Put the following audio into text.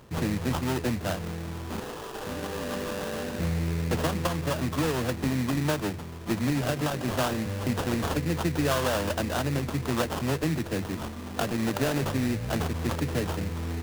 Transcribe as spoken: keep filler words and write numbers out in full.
Visual impact. The front bumper and grille have been remodeled, with new headlight designs featuring signature D R L and animated directional indicators, adding modernity and sophistication.